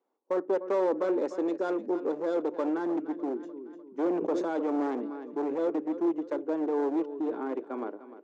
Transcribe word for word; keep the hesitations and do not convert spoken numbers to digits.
hol pettowo bal e Sénégal ɓurɗo heewde ko nanni bituuji joni ko Sadio Mané ɓuri heewde bituuji caggal nde o wirti Henri Camara